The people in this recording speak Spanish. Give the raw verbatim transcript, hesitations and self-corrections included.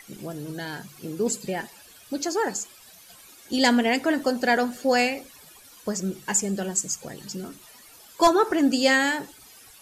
o en una industria muchas horas. Y la manera en que lo encontraron fue pues haciendo las escuelas, ¿no? ¿Cómo aprendía